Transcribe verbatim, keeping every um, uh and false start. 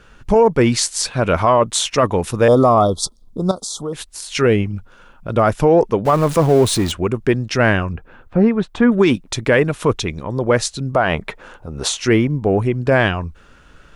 Poor beasts had a hard struggle for their lives in that swift stream, and I thought that one of the horses would have been drowned, for he was too weak to gain a footing on the western bank, and the stream bore him down.